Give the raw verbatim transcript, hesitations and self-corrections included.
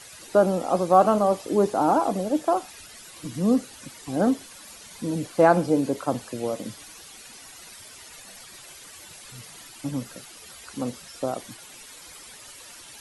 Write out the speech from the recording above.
dann, also war dann aus U S A, Amerika, mhm. ja, im Fernsehen bekannt geworden. Mhm. Kann man so sagen.